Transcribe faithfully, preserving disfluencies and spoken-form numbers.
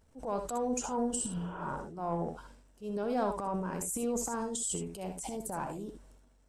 經過東涌行路，見到有個賣燒番薯嘅車仔